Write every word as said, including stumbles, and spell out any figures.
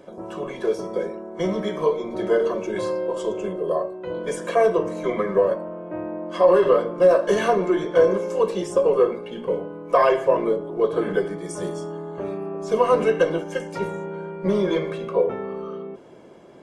Two liters a day. Many people in developed countries also drink a lot. It's kind of human right. However, there are eight hundred forty thousand people die from the water-related disease. seven hundred fifty million people